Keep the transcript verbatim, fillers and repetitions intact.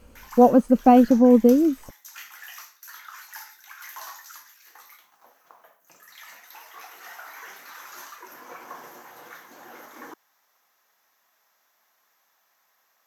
What was the fate of all these?